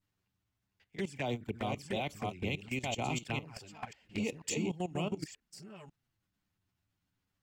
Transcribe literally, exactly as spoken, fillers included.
Here's a guy who could bounce back for the Yankees, Josh Donaldson. He hit two home runs.